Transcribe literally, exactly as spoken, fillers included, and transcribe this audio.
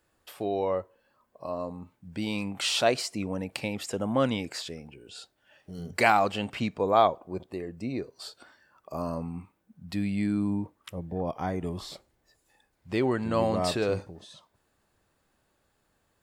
for um, being shiesty when it came to the money exchangers, mm. gouging people out with their deals. Um, do you... Oh boy, idols. They were known to... Tables.